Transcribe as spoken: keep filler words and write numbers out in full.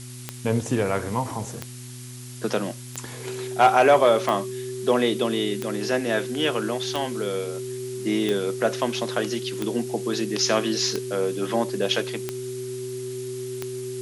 Même s'il a l'agrément français. Totalement. Ah, alors, enfin, euh, dans les dans les dans les années à venir, l'ensemble euh, des euh, plateformes centralisées qui voudront proposer des services euh, de vente et d'achat crypto